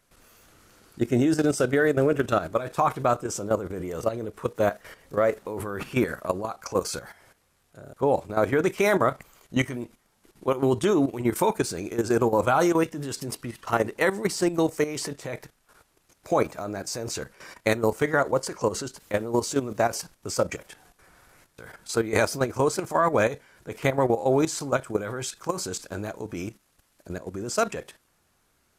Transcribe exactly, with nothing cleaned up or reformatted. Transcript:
You can use it in Siberia in the wintertime, but I talked about this in other videos. I'm going to put that right over here, a lot closer. Uh, cool. Now, here the camera, you can, what it will do when you're focusing is it'll evaluate the distance behind every single phase detect point on that sensor, and it'll figure out what's the closest, and it'll assume that that's the subject. So you have something close and far away, the camera will always select whatever's closest, and that will be, and that will be the subject.